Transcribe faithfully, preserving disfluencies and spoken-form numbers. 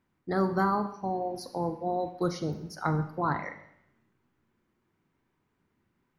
No valve holes or wall bushings are required.